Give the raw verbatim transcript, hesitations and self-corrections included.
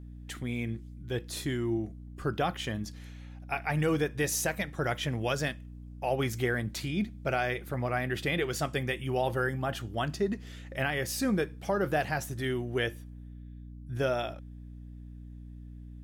between the two productions. I, I know that this second production wasn't always guaranteed, but I, from what I understand, it was something that you all very much wanted. And I assume that part of that has to do with the